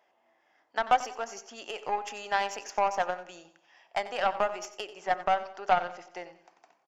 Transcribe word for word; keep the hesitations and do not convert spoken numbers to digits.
Number sequence is T eight zero three nine six four seven V, and date of birth is eighth December two thousand fifteen.